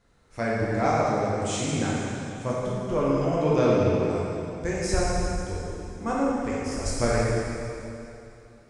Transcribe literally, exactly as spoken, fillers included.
Fa il bucato, la cucina, fa tutto al modo da allora, pensa a tutto, ma non pensa a spare.